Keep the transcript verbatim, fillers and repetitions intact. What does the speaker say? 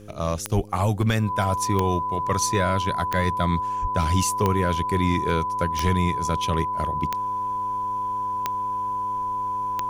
uh, s tou augmentáciou poprsia, že aká je tam tá história, že kedy uh, tak ženy začali robiť.